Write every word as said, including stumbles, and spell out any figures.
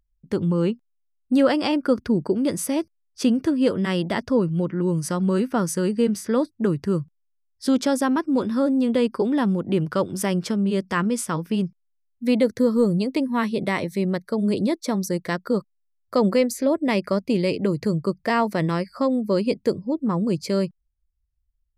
tượng mới. Nhiều anh em cược thủ cũng nhận xét, chính thương hiệu này đã thổi một luồng gió mới vào giới game slot đổi thưởng. Dù cho ra mắt muộn hơn nhưng đây cũng là một điểm cộng dành cho Mir tám mươi sáu Win. Vì được thừa hưởng những tinh hoa hiện đại về mặt công nghệ nhất trong giới cá cược, cổng game slot này có tỷ lệ đổi thưởng cực cao và nói không với hiện tượng hút máu người chơi.